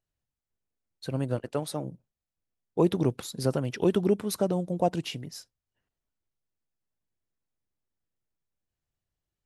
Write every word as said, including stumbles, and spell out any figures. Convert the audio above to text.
se eu não me engano. Então são oito grupos, exatamente. Oito grupos, cada um com quatro times.